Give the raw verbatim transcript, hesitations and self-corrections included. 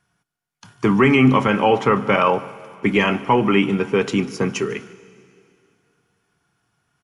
The ringing of an altar bell began probably in the thirteenth century.